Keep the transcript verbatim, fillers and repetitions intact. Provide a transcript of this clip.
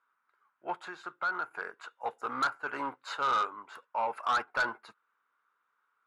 What is the benefit of the method in terms of identity?